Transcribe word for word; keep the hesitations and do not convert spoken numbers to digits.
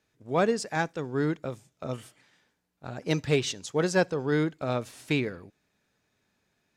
What is at the root of, of uh, impatience? What is at the root of fear?